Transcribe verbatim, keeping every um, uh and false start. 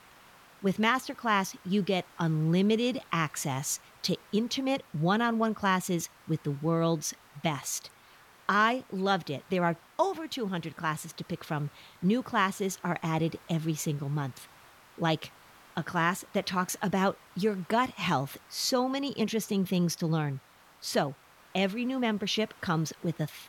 With Masterclass, you get unlimited access to intimate one-on-one classes with the world's best. I loved it. There are over two hundred classes to pick from. New classes are added every single month, like a class that talks about your gut health. So many interesting things to learn. So every new membership comes with a